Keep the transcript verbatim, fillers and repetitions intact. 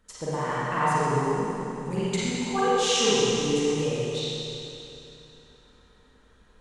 The man, as a rule, read to be quite sure he is engaged.